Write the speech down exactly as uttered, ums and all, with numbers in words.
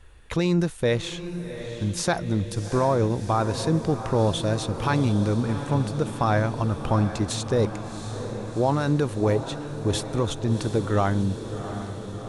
Clean the fish and set them to broil by the simple process of hanging them in front of the fire on a pointed stick, one end of which was thrust into the ground.